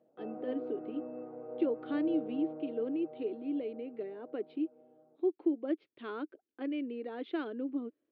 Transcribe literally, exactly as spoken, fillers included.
અંતર સુધી ચોખાની વીસ કિલોની થેલી લઈને ગયા પછી હું ખૂબ જ થાક અને નિરાશા અનુભવ